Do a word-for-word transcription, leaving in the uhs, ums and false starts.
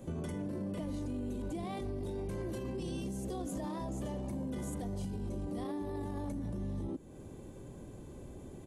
Každý den místo zázraků stačí nám.